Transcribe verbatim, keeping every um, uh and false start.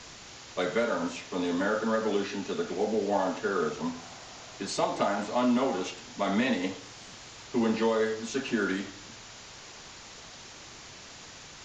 by veterans from the American Revolution to the global war on terrorism is sometimes unnoticed by many who enjoy the security